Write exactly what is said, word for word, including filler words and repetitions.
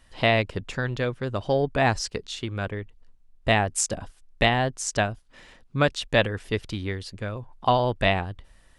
Hag had turned over the whole basket, she muttered. Bad stuff, bad stuff. Much better fifty years ago. All bad.